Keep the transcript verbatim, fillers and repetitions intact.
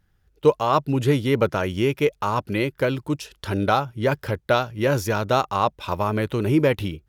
تو آپ مجھے یہ بتائیے کہ آپ نے کل کچھ ٹھنڈا یا کھٹا یا زیادہ آپ ہوا میں تو نہیں بیٹھی؟